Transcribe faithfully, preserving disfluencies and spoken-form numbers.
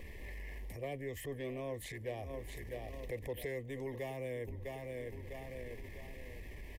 Radio Studio Nord ci dà per poter divulgare, divulgare, divulgare